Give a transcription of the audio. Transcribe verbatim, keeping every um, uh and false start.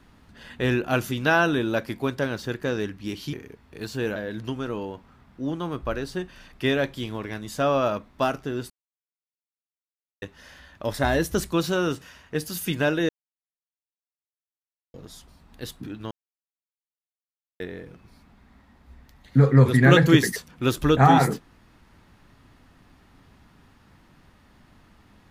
El, al final, en la que cuentan acerca del viejito, ese era el número uno, me parece, que era quien organizaba parte de esto. O sea, estas cosas, estos finales, es, no, eh, Lo, los, los plot twists, te... los plot ah, twists.